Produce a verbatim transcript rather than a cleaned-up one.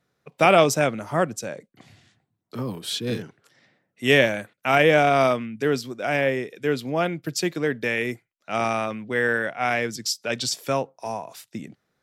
I thought I was having a heart attack. Oh shit. Yeah. I um there was I there was one particular day um where I was ex- I just felt off the